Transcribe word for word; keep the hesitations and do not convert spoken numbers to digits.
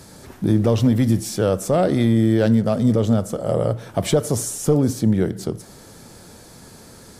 И должны видеть отца, и они, они должны общаться с целой семьей.